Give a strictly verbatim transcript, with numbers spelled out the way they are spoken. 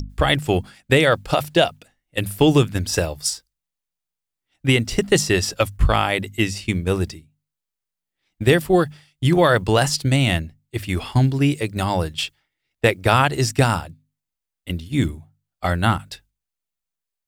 Prideful, they are puffed up and full of themselves. The antithesis of pride is humility. Therefore, you are a blessed man if you humbly acknowledge that God is God and you are not.